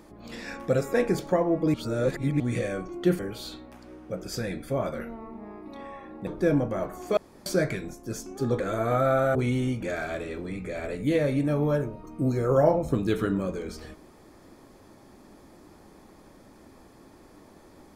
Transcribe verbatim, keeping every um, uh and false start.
But I think it's probably uh, we have difference, but the same father. Give them about five seconds just to look. Ah, we got it, we got it. Yeah, you know what? We're all from different mothers.